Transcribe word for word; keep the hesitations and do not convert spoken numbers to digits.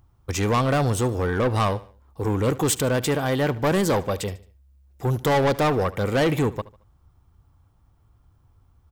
म्हजे वांगडा म्हजो व्हडलो भाव रोलर कोस्टराचेर आयल्यार बरें जावपाचें, पूण तो वता वॉटर रायड घेवपाक.